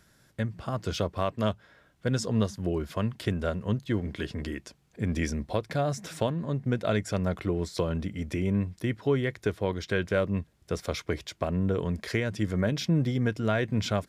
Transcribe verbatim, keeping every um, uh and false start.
empathischer Partner, wenn es um das Wohl von Kindern und Jugendlichen geht. In diesem Podcast von und mit Alexander Kloß sollen die Ideen, die Projekte vorgestellt werden. Das verspricht spannende und kreative Menschen, die mit Leidenschaft